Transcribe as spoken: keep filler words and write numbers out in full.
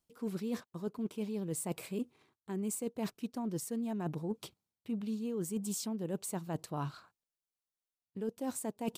Découvrir, reconquérir le sacré, un essai percutant de Sonia Mabrouk, publié aux éditions de l'Observatoire. L'auteur s'attaque